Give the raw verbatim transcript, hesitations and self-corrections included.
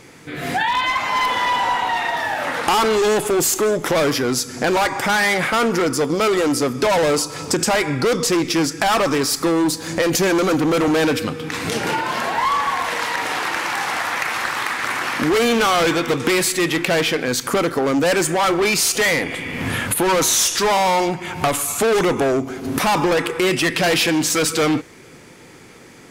Unlawful school closures, and like paying hundreds of millions of dollars to take good teachers out of their schools and turn them into middle management. We know that the best education is critical, and that is why we stand for a strong, affordable public education system.